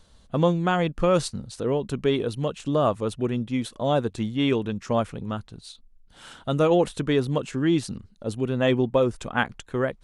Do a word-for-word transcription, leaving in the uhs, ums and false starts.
Among married persons there ought to be as much love as would induce either to yield in trifling matters, and there ought to be as much reason as would enable both to act correctly.